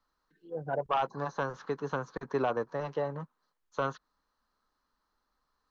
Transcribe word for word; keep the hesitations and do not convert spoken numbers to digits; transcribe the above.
ये हर बात में संस्कृति संस्कृति ला देते हैं क्या इन्हें। संस्कृति